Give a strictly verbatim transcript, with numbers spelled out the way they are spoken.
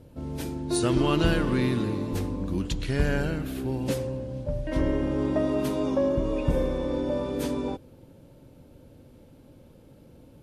Someone I really could care for.